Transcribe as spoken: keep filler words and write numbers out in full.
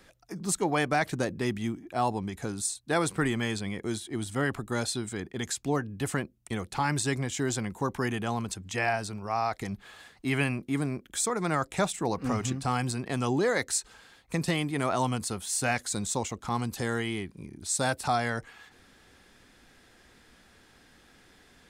Let's go way back to that debut album because that was pretty amazing. It was it was very progressive. It, it explored different you know time signatures and incorporated elements of jazz and rock and even even sort of an orchestral approach mm-hmm. at times. And, and the lyrics contained you know elements of sex and social commentary, satire.